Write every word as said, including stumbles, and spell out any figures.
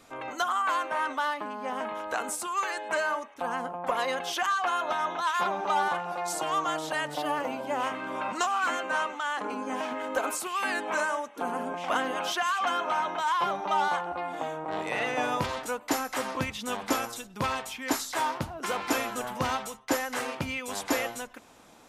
Но она моя танцует до утра, поет ша-ла-ла-ла-ла, сумасшедшая. Но она моя танцует до утра, поет ша-ла-ла-ла-ла. Ее утро, как обычно, в двадцать два часа запрыгнуть в лабутены и успеть на